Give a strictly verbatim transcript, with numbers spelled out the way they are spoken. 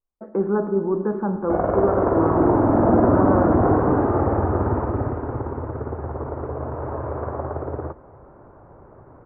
És l'atribut de Santa Úrsula de Colau, patrona de les bruixes.